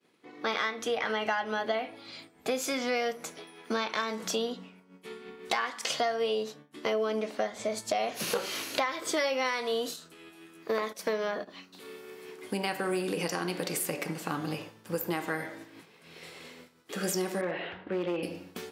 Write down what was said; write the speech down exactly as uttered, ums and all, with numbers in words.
my auntie and my godmother. This is Ruth, my auntie. That's Chloe, my wonderful sister. That's my granny, and that's my mother. We never really had anybody sick in the family. There was never, there was never really